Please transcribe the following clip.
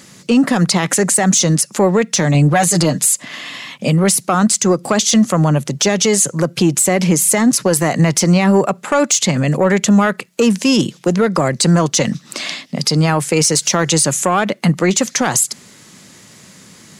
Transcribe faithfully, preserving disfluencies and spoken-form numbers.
income tax exemptions for returning residents. In response to a question from one of the judges, Lapid said his sense was that Netanyahu approached him in order to mark a V with regard to Milchan. Netanyahu faces charges of fraud and breach of trust